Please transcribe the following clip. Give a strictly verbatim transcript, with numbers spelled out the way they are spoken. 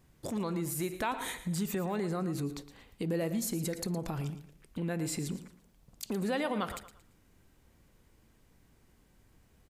se trouve dans des états différents les uns des autres. Et bien la vie, c'est exactement pareil. On a des saisons. Et vous allez remarquer